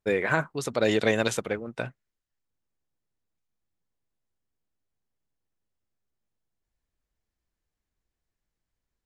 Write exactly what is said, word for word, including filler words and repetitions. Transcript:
de, ajá, justo para ir rellenar esta pregunta.